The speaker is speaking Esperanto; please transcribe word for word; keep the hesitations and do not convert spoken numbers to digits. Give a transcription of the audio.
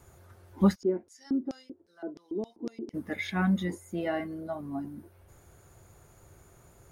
Post jarcentoj la du lokoj interŝanĝis siajn nomojn.